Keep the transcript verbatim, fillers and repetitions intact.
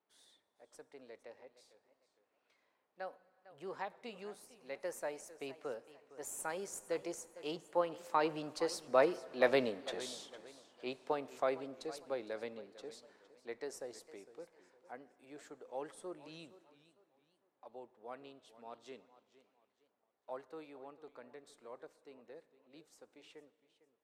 except in letterheads. Now, you have to use letter size paper, the size that is eight point five inches by eleven inches, eight point five inches by eleven inches letter size paper, and you should also leave about one inch margin. Although you want to condense lot of thing there, leave sufficient